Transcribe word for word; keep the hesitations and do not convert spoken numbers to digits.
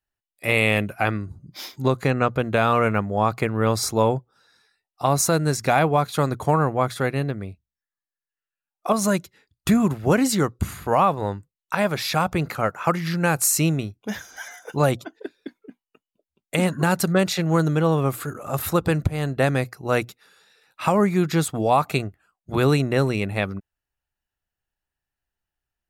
and I'm looking up and down, and I'm walking real slow. All of a sudden, this guy walks around the corner and walks right into me. I was like, dude, what is your problem? I have a shopping cart. How did you not see me? Like, and not to mention, we're in the middle of a, a flipping pandemic. Like, how are you just walking willy-nilly and having